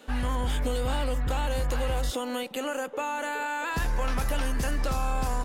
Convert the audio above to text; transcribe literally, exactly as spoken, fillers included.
No, no le va a los cares, este corazón no hay quien lo repare. Por más que lo intento